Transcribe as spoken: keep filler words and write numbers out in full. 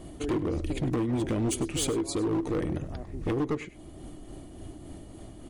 იქნება იმის გამოსვლა თუ საერთოდ წავა უკრაინა ევროკავშირში.